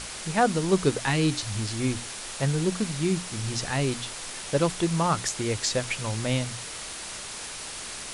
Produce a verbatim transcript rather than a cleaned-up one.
He had the look of age in his youth, and the look of youth in his age, that often marks the exceptional man.